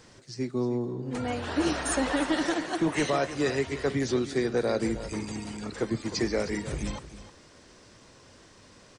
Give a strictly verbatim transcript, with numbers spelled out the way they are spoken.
किसी को नहीं सर। क्योंकि बात यह है कि कभी जुल्फे इधर आ रही थी और कभी पीछे जा रही थी।